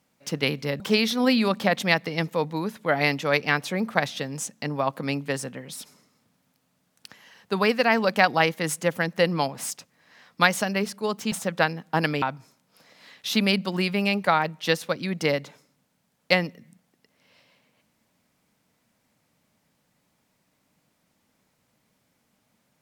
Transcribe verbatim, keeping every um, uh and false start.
today did. Occasionally, you will catch me at the info booth where I enjoy answering questions and welcoming visitors. The way that I look at life is different than most. My Sunday school teachers have done an amazing job. She made believing in God just what you did. And